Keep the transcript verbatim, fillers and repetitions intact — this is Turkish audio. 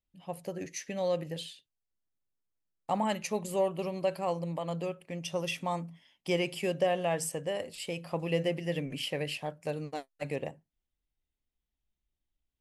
Haftada üç gün olabilir. Ama hani çok zor durumda kaldım, bana dört gün çalışman gerekiyor derlerse de şey kabul edebilirim işe ve şartlarına göre.